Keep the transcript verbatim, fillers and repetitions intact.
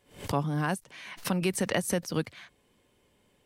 gesprochen hast, von G Z S Z zurück.